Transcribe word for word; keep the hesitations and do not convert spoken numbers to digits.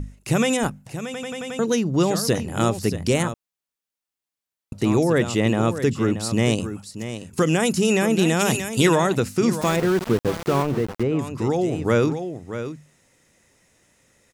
Coming up, Charlie Wilson of The Gap, the origin of the group's name. From nineteen ninety-nine, here are the Foo Fighters with a song that Dave Grohl wrote.